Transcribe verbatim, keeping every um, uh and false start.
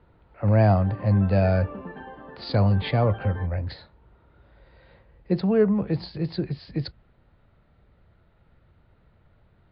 around and uh, selling shower curtain rings. It's weird. It's it's it's it's.